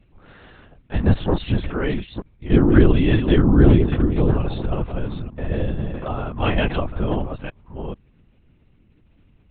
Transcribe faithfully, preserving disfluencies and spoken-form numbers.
And this one's just great. It really is. They really think a lot of stuff. As, and uh, my head off though.